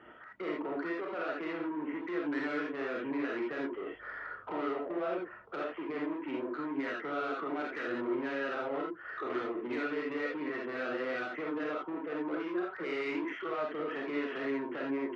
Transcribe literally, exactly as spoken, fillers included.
en concreto para aquellos municipios menores de dos mil habitantes, con lo cual prácticamente incluye a toda la comarca de Molina de Aragón, con lo que yo desde aquí, desde la delegación de la Junta de Molina, e insto a todos aquellos ayuntamientos